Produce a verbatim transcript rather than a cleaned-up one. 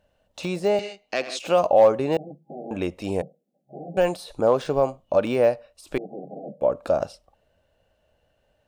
चीज़ें extra ordinary लेती हैं। फ्रेंड्स, मैं हूं शुभम और ये है स्पेस पॉडकास्ट।